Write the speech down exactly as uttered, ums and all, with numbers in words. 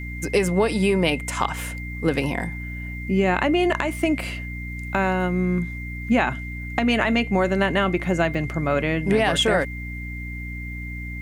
is what you make tough living here. Yeah, I mean, I think, um, yeah. I mean, I make more than that now because I've been promoted. Yeah, sure. There.